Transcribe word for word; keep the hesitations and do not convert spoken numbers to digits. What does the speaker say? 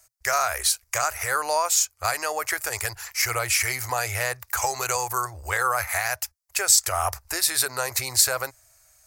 Guys, got hair loss? I know what you're thinking. Should I shave my head, comb it over, wear a hat? Just stop. This is a nineteen seventy...